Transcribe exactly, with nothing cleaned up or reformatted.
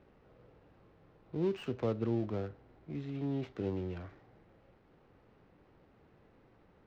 Лучше, подруга, извинись про меня.